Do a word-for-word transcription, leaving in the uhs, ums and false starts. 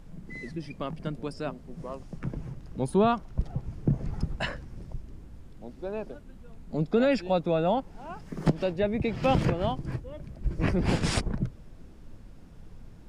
Est-ce que je suis pas un putain de poissard? Bonsoir. On te connaît toi. On te connaît je crois toi, non? On t'a déjà vu quelque part toi, non?